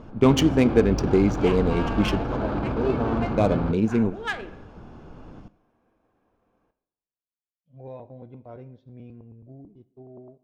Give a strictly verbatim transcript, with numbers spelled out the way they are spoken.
Don't you think that in today's day and age we should build on that amazing... Wah, aku nge-gym paling seminggu itu